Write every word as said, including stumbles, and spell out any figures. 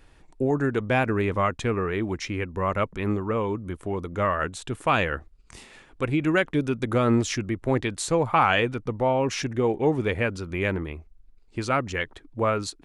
ordered a battery of artillery which he had brought up in the road before the guards to fire. But he directed that the guns should be pointed so high that the balls should go over the heads of the enemy. His object was